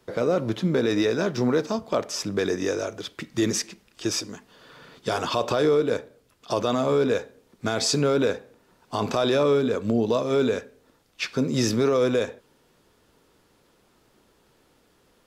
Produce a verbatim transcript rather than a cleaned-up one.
kadar bütün belediyeler Cumhuriyet Halk Partisi belediyelerdir. Deniz kesimi. Yani Hatay öyle, Adana öyle, Mersin öyle, Antalya öyle, Muğla öyle, çıkın İzmir öyle.